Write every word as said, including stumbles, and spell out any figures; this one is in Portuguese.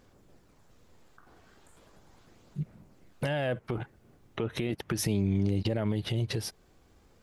É, por- porque, tipo assim, geralmente a gente